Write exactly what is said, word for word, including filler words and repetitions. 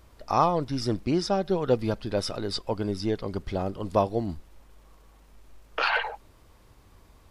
A und die sind B-Seite oder wie habt ihr das alles organisiert und geplant und warum?